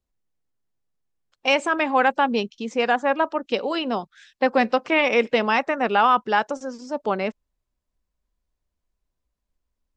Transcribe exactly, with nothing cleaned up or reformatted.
Esa mejora también quisiera hacerla porque, uy, no, te cuento que el tema de tener lavaplatos, eso se pone